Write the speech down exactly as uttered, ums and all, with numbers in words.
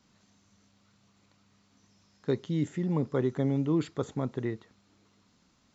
какие фильмы порекомендуешь посмотреть